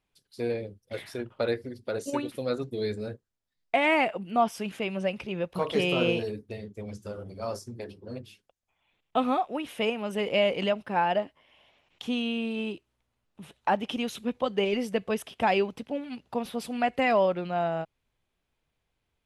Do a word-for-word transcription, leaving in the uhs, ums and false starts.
Você, acho que você parece, parece que você O In- gostou mais do dois, né? É, nossa, o Infamous é incrível, Qual que é a história porque dele? Tem, tem uma história legal assim, que é diferente? aham, o Infamous, é, é- ele é um cara que adquiriu superpoderes depois que caiu, tipo um, como se fosse um meteoro na,